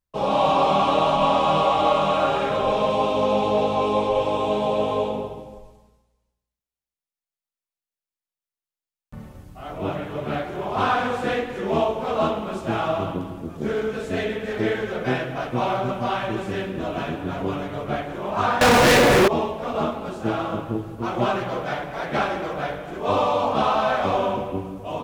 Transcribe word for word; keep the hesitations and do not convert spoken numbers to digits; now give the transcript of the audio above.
I want to go back, I gotta go back to Ohio.